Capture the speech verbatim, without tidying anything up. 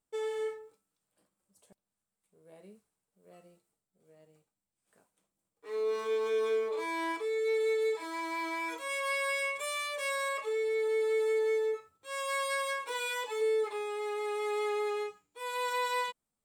Let's try. Ready, ready, ready, go.